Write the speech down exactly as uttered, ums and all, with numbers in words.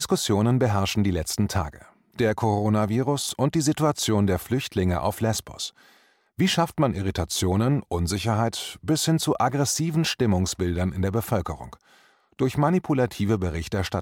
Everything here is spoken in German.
Diskussionen beherrschen die letzten Tage. Der Coronavirus und die Situation der Flüchtlinge auf Lesbos. Wie schafft man Irritationen, Unsicherheit bis hin zu aggressiven Stimmungsbildern in der Bevölkerung? Durch manipulative Berichterstattung